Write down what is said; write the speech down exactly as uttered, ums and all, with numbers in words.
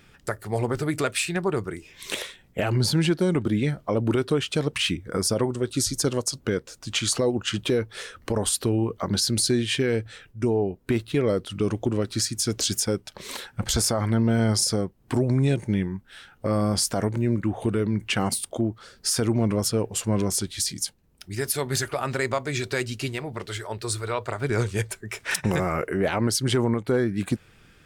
Tak mohlo by to být lepší nebo dobrý? Já myslím, že to je dobrý, ale bude to ještě lepší. Za rok dva tisíce dvacet pět ty čísla určitě porostou a myslím si, že do pěti let, do roku dva tisíce třicet přesáhneme s průměrným starobním důchodem částku dvacet sedm až dvacet osm tisíc. Víte, co by řekl Andrej Babiš, že to je díky němu, protože on to zvedal pravidelně. Tak... Já myslím, že ono to je díky